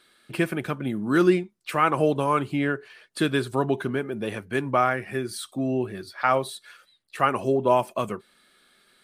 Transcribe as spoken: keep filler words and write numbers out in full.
Kiffin and company really trying to hold on here to this verbal commitment. They have been by his school, his house, trying to hold off other